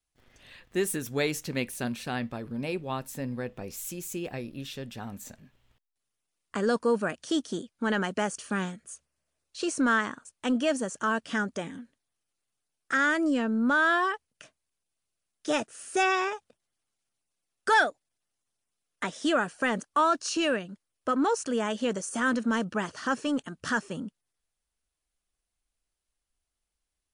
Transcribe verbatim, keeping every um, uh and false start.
This is Ways to Make Sunshine by Renee Watson, read by Cece Aisha Johnson. I look over at Kiki, one of my best friends. She smiles and gives us our countdown. On your mark, get set, go! I hear our friends all cheering, but mostly I hear the sound of my breath huffing and puffing.